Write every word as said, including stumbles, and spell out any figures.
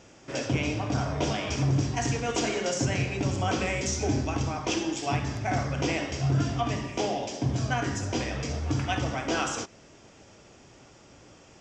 The game, I'm not a lame. Ask him, he'll tell you the same. He knows my name, smooth. I drop jewels like paraphernalia. I'm in form, not into failure, like a rhinoceros.